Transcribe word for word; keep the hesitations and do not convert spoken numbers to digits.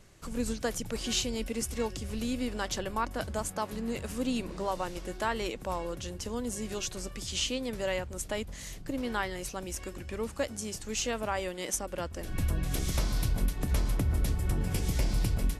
В результате похищения перестрелки в Ливии в начале марта доставлены в Рим. Глава МИД Италии Паоло Джентилони заявил, что за похищением, вероятно, стоит криминальная исламистская группировка, действующая в районе Сабраты.